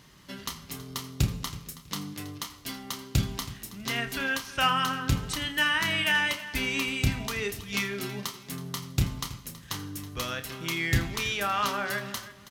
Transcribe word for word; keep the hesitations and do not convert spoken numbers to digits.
Never thought tonight I'd be with you, but here we are.